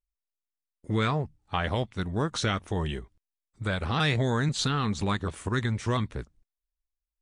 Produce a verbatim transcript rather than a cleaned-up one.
Well, I hope that works out for you. That high horn sounds like a friggin' trumpet.